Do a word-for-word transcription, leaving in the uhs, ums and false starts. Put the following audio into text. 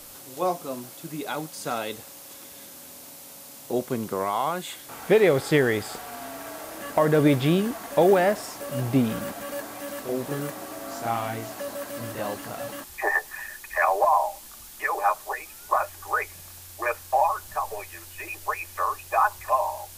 Welcome to the outside open garage video series R W G O S D Oversized Delta. Hello, you have reached Russ Green with R W G Racers dot com.